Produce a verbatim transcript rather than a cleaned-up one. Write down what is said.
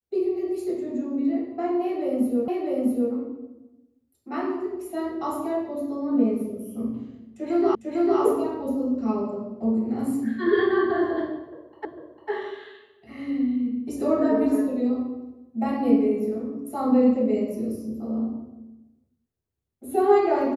Bir gün dedi işte çocuğun biri, "Ben neye benziyorum, neye benziyorum?" Ben dedim ki, "Sen asker postalına benziyorsun." Çocuğa da çocuğa da asker postalı kaldı o günden sonra. İşte oradan biri Süper. soruyor, "Ben neye benziyorum?" "Sandalete benziyorsun." falan. Sen hangi